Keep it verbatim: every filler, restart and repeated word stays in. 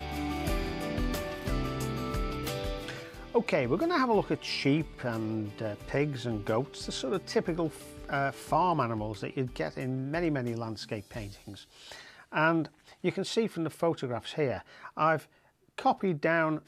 Okay, we're going to have a look at sheep and uh, pigs and goats, the sort of typical uh, farm animals that you'd get in many, many landscape paintings. And you can see from the photographs here, I've copied down